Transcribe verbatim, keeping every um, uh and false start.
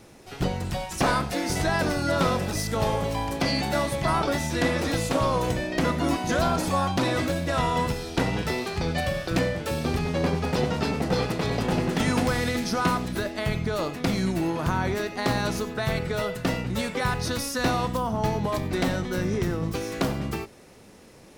It's time to settle up the score. Eat those promises you swore. Look who just walked in the door. You went and dropped the anchor. You were hired as a banker. And you got yourself a home up in the hills.